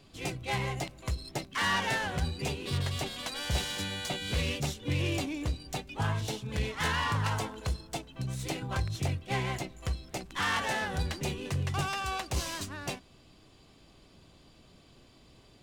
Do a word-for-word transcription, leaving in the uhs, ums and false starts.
You get out of me, reach me, wash me out. See what you get out of me.